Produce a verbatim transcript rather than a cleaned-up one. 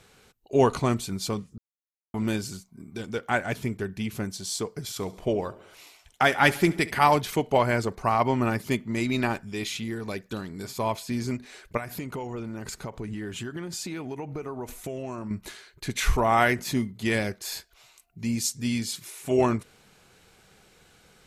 or Clemson. So the problem is, is they're, they're, I, I think their defense is so is so poor. I, I think that college football has a problem, and I think maybe not this year, like during this offseason, but I think over the next couple of years, you're going to see a little bit of reform to try to get these these foreign